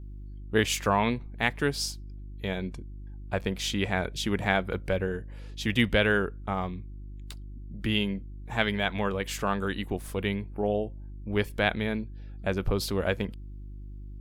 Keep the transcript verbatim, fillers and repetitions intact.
very strong actress, and I think she had she would have a better she would do better um, being having that more like stronger equal footing role with Batman, as opposed to where I think